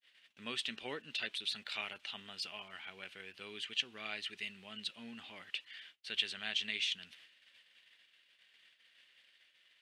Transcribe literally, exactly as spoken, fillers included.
The most important types of Sankhara Dhammas are, however, those which arise within one's own heart, such as imagination and